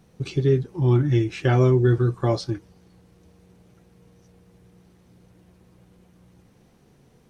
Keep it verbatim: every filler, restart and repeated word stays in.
Located on a shallow river crossing.